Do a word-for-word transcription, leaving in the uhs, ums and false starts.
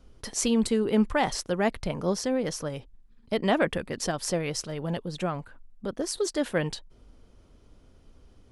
seemed to impress the rectangle seriously. It never took itself seriously when it was drunk, but this was different.